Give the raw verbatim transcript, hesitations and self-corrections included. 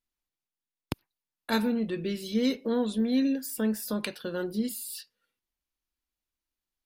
Avenue de Béziers, onze mille cinq cent quatre-vingt-dix